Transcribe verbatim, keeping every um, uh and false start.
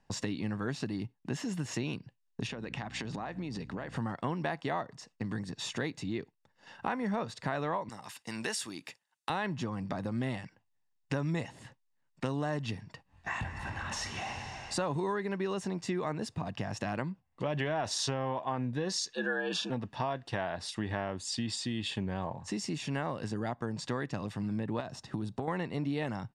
State University, this is The Scene, the show that captures live music right from our own backyards and brings it straight to you. I'm your host, Kyler Altenhoff, and this week, I'm joined by the man, the myth, the legend, Adam Vanassier. So, who are we going to be listening to on this podcast, Adam? Glad you asked. So, on this iteration of the podcast, we have CeCe Chanel. CeCe Chanel is a rapper and storyteller from the Midwest who was born in Indiana